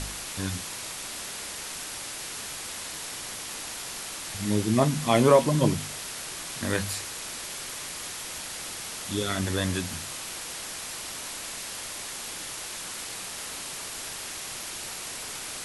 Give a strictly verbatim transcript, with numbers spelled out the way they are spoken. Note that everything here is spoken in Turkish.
Yani. O zaman Aynur ablam olur. Evet. Yani bence de.